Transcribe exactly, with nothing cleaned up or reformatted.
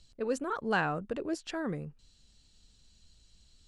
It was not loud, but it was charming.